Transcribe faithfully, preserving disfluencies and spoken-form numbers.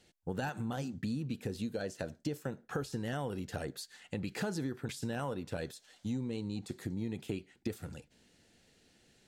Well, that might be because you guys have different personality types. And because of your personality types, you may need to communicate differently.